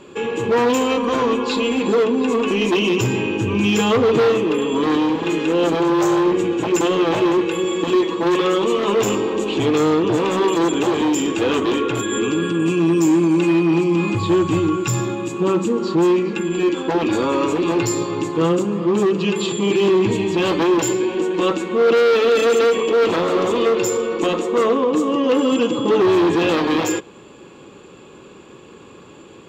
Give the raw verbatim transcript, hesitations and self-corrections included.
চিরদিনী নীরবে লেখনা শোনারে যাবে যদি কাগজে লেখনা কাগজ ছুড়ে যাবে পাথরে লেখনা পাথর খয়ে যাবে।